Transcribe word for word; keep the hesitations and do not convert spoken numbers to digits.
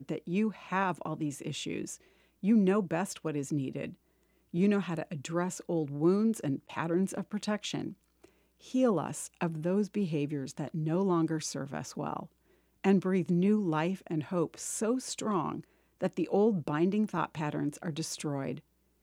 that you have all these issues. You know best what is needed. You know how to address old wounds and patterns of protection. Heal us of those behaviors that no longer serve us well, and breathe new life and hope so strong that the old binding thought patterns are destroyed.